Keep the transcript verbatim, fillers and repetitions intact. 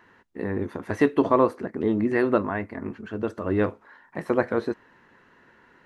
آه، ف- فسيبته خلاص، لكن الانجليزي هيفضل معاك يعني، مش مش هتقدر تغيره، هيساعدك لو